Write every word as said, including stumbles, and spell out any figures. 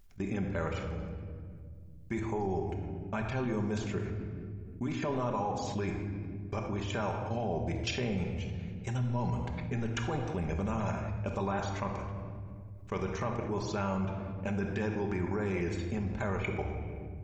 the imperishable. Behold, I tell you a mystery. We shall not all sleep, but we shall all be changed in a moment, in the twinkling of an eye, at the last trumpet. For the trumpet will sound, and the dead will be raised imperishable,